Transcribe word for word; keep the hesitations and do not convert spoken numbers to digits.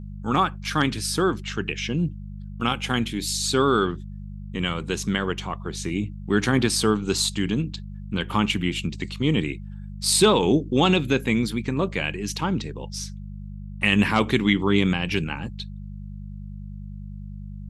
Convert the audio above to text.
we're not trying to serve tradition. We're not trying to serve, you know, this meritocracy. We're trying to serve the student and their contribution to the community. So one of the things we can look at is timetables. And how could we reimagine that?